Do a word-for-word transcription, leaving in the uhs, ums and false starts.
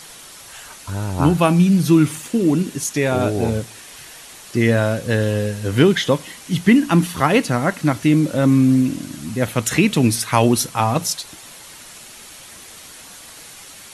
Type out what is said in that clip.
Ah. Novaminsulfon ist der, oh. äh, der äh, Wirkstoff. Ich bin am Freitag, nachdem ähm, der Vertretungshausarzt